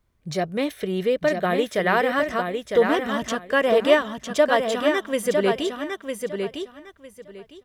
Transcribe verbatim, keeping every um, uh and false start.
जब मैं फ्रीवे पर गाड़ी चला रहा था तो मैं भौंचक्का रह गया जब अचानक विज़िबिलिटी